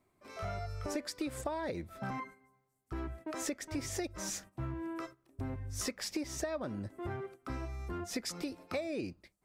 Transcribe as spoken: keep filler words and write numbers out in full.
sixty-five, sixty-six, sixty-seven, sixty-eight,